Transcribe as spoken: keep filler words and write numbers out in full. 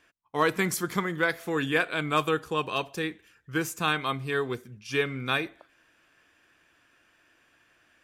All right, thanks for coming back for yet another club update. This time I'm here with Jim Knight.